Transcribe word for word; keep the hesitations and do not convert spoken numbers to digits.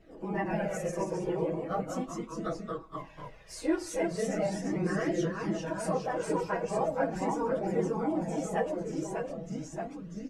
on appelle ces embryons un type un. Sur cette deuxième image, le pourcentage de fragments représente environ dix à dix à dix à dix.